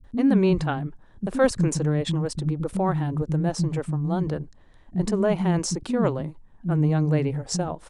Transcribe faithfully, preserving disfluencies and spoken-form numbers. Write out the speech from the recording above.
In the meantime, the first consideration was to be beforehand with the messenger from London, and to lay hands securely on the young lady herself.